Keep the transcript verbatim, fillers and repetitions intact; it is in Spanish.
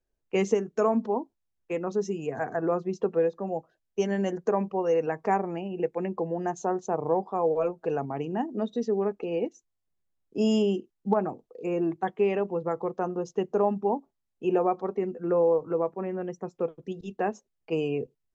que es el trompo, que no sé si a, a lo has visto, pero es como tienen el trompo de la carne y le ponen como una salsa roja o algo que la marina, no estoy segura qué es. Y bueno, el taquero pues va cortando este trompo y lo va, portien- lo, lo va poniendo en estas tortillitas que